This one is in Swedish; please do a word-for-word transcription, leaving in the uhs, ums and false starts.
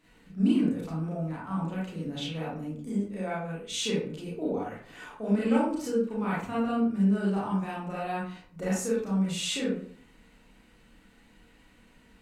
min utan många andra kvinnors räddning i över tjugo år. Och med lång tid på marknaden, med nöjda användare, dessutom med tjugo